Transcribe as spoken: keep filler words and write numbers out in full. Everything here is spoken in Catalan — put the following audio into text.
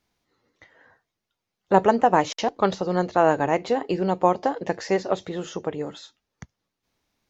La planta baixa consta d'una entrada de garatge i d'una porta d'accés als pisos superiors.